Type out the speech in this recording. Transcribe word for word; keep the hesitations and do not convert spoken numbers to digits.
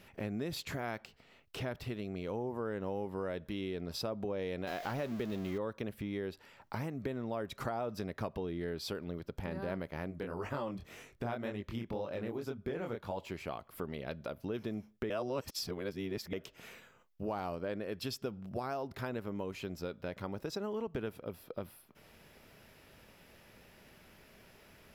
And this track kept hitting me over and over. I'd be in the subway, and I, I hadn't been in New York in a few years. I hadn't been in large crowds in a couple of years, certainly with the pandemic. Yeah. I hadn't been around that many people, and it was a bit of a culture shock for me. I'd, I've lived in Big Louis, so when I see this, like, wow. Then it just the wild kind of emotions that, that come with this, and a little bit of, of, of